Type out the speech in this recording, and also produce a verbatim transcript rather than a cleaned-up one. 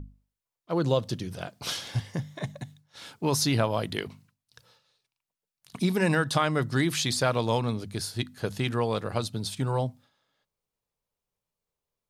I would love to do that. We'll see how I do. Even in her time of grief, she sat alone in the cathedral at her husband's funeral.